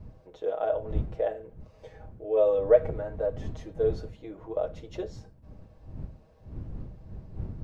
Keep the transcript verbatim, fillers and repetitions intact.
And uh, I only can well recommend that to those of you who are teachers.